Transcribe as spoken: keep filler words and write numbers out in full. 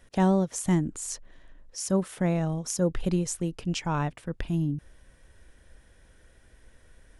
shell of sense, so frail, so piteously contrived for pain.